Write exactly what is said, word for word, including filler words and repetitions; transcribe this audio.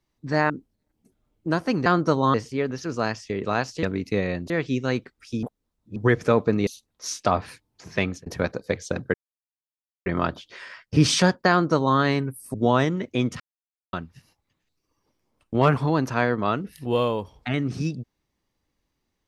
that nothing down the line this year. This was last year. Last year, W T A, and he like he ripped open the stuff things into it to fix it. Pretty, pretty much, he shut down the line for one entire month, one whole entire month. Whoa! And he